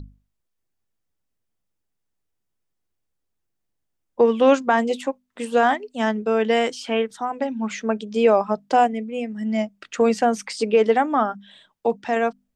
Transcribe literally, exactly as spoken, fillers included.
Olur, bence çok güzel. Yani böyle şey falan benim hoşuma gidiyor. Hatta ne bileyim hani çoğu insan sıkıcı gelir ama opera